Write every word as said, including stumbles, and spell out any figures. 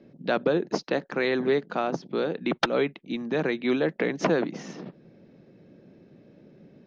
Double-stack railway cars were deployed in the regular train service.